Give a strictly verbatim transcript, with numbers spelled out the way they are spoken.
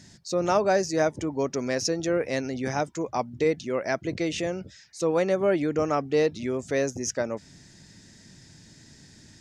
So now guys, you have to go to Messenger and you have to update your application. So whenever you don't update, you face this kind of